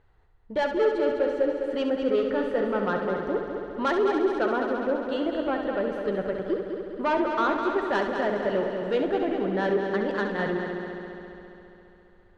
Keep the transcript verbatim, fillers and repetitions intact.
W chairperson శ్రీమతి రేఖా శర్మ మాట్లాడుతూ, మహిళలు సమాజంలో కీలక పాత్ర వహిస్తున్నప్పటికీ వారు ఆర్థిక సాధికారతలో వెనుకబడి ఉన్నారు అని అన్నారు.